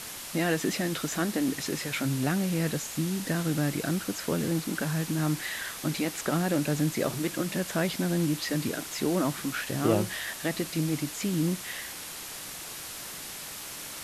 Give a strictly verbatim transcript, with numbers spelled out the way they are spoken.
Ja, das ist ja interessant, denn es ist ja schon lange her, dass Sie darüber die Antrittsvorlesung gehalten haben. Und jetzt gerade, und da sind Sie auch Mitunterzeichnerin, gibt es ja die Aktion auch vom Ja. Stern, rettet die Medizin.